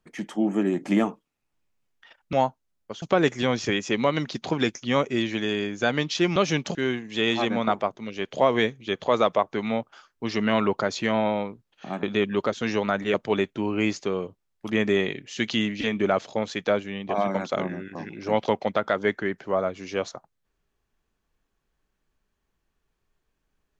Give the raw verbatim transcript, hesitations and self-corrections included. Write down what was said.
tu trouves les clients? Moi, ce ne sont pas les clients, c'est c'est moi-même qui trouve les clients et je les amène chez moi. Non, je ne trouve que j'ai Ah, j'ai mon d'accord. appartement. J'ai trois, oui, j'ai trois appartements où je mets en location, Ah, euh, des d'accord. locations journalières pour les touristes euh, ou bien des, ceux qui viennent de la France, États-Unis, des trucs Ah, comme ça. d'accord, Je, d'accord. je- je rentre en contact avec eux et puis voilà, je gère ça.